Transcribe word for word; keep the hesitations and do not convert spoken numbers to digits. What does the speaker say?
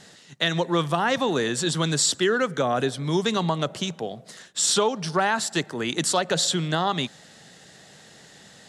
And what revival is, is when the Spirit of God is moving among a people so drastically, it's like a tsunami.